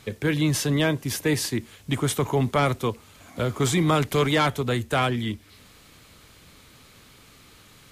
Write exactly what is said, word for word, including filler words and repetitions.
e per gli insegnanti stessi di questo comparto eh, così maltoriato dai tagli